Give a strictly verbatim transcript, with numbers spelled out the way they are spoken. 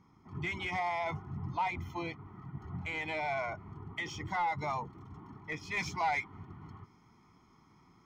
Then you have Lightfoot in uh in Chicago. It's just like